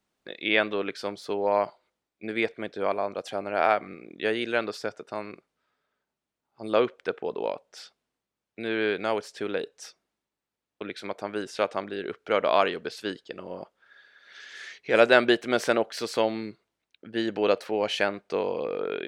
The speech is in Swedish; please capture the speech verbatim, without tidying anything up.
är ändå liksom så, nu vet man inte hur alla andra tränare är, men jag gillar ändå sättet han han la upp det på då, att nu, now it's too late, och liksom att han visar att han blir upprörd och arg och besviken och hela den biten. Men sen också, som vi båda två har känt och